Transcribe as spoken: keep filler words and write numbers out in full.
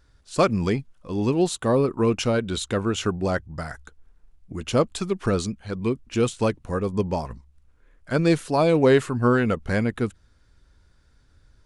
Suddenly, a little scarlet roach-eye discovers her black back, which up to the present had looked just like part of the bottom, and they fly away from her in a panic of